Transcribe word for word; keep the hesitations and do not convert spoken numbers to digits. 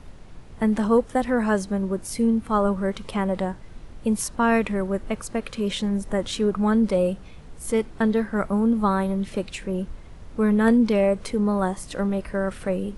and the hope that her husband would soon follow her to Canada inspired her with expectations that she would one day sit under her own vine and fig tree, where none dared to molest or make her afraid.